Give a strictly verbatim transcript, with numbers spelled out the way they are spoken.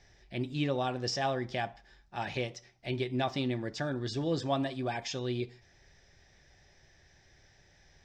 and eat a lot of the salary cap uh, hit and get nothing in return. Rasul is one that you actually